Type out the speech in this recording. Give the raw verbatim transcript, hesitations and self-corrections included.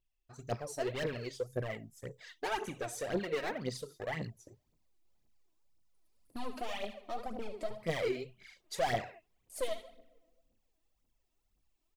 matita possa alleviare le mie sofferenze, la matita se- allevierà le mie sofferenze, Ok, ho capito. ok? Cioè, Sì.